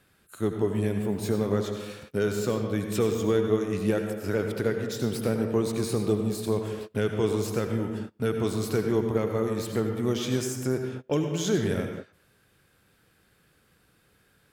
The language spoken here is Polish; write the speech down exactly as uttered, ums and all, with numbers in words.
powinien funkcjonować sąd i co złego i jak w tragicznym stanie polskie sądownictwo pozostawił, pozostawiło Prawo i Sprawiedliwość, jest olbrzymia.